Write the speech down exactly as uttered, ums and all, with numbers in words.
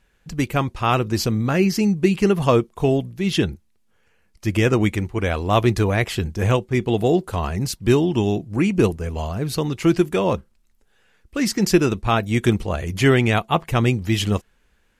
to become part of this amazing beacon of hope called Vision. Together we can put our love into action to help people of all kinds build or rebuild their lives on the truth of God. Please consider the part you can play during our upcoming Vision.